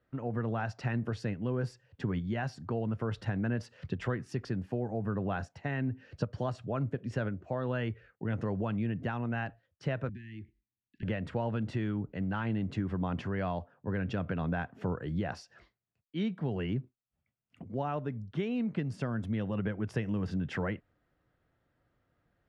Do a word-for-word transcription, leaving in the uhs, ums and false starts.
over the last ten for Saint Louis to a yes goal in the first ten minutes. Detroit six and four over the last ten. It's a plus one fifty-seven parlay. We're going to throw one unit down on that. Tampa Bay, again, twelve and two and nine and two for Montreal. We're going to jump in on that for a yes. Equally, while the game concerns me a little bit with Saint Louis and Detroit,